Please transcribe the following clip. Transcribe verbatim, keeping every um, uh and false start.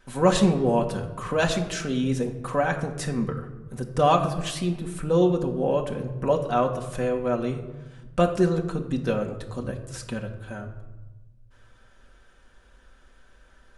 of rushing water, crashing trees and cracking timber, and the darkness which seemed to flow with the water and blot out the fair valley, but little could be done to collect the scattered camp.